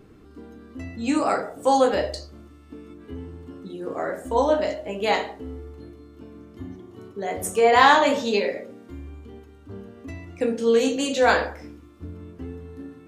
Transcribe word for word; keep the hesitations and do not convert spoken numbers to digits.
You are full of it. You are full of it. Again. Let's get out of here. Completely drunk.